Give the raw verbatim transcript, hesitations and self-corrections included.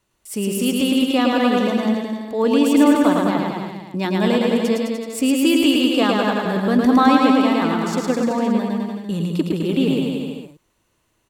C C T V camera ഇല്ലെന്ന് പോലീസിനോട് പറഞ്ഞാൽ ഞങ്ങളെ വിളിച്ച് C C T V camera നിർബന്ധമായി വെക്കാൻ ആവശ്യപ്പെടുമോ എന്ന് എനിക്ക് പേടിയായി.